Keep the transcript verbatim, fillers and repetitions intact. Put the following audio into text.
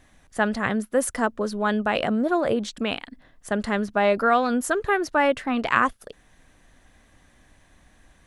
Sometimes this cup was won by a middle-aged man, sometimes by a girl, and sometimes by a trained athlete.